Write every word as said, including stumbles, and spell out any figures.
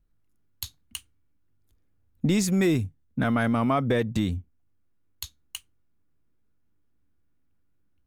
This May na my mama birthday.